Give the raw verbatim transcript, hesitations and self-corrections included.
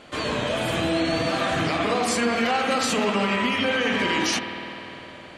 La prossima virata sono i mille metri.